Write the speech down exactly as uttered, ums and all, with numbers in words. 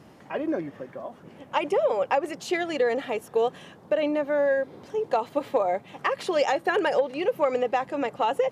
I didn't know you played golf. I don't. I was a cheerleader in high school, but I never played golf before. Actually, I found my old uniform in the back of my closet.